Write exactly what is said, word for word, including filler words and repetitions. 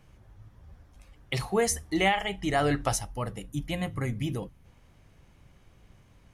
El juez le ha retirado el pasaporte y tiene prohibido